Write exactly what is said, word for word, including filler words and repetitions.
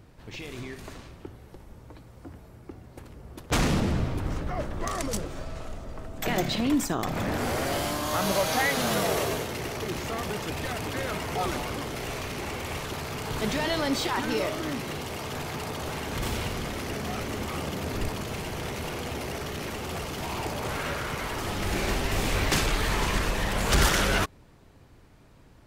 Machete here. Got a chainsaw. I'm gonna chainsaw. Adrenaline shot here.